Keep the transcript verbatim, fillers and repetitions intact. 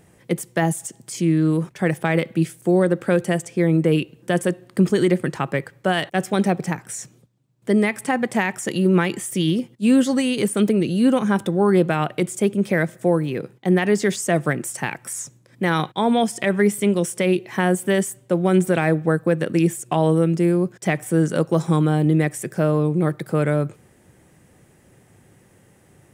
it's best to try to fight it before the protest hearing date. That's a completely different topic, but that's one type of tax. The next type of tax that you might see usually is something that you don't have to worry about. It's taken care of for you, and that is your severance tax. Now, almost every single state has this. The ones that I work with, at least all of them do. Texas, Oklahoma, New Mexico, North Dakota.